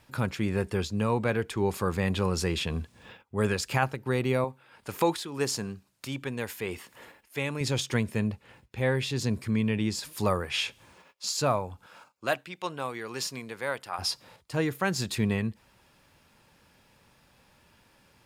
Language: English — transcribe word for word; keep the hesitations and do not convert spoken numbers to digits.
country that there's no better tool for evangelization. Where there's Catholic radio, the folks who listen deepen their faith, families are strengthened, parishes and communities flourish. So, let people know you're listening to Veritas. Tell your friends to tune in.